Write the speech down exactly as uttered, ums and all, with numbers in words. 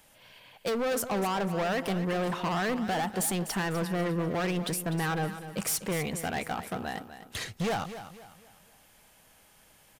It was a lot of work and really hard, but at the same time, it was very rewarding, just the amount of experience that I got from it. Yeah.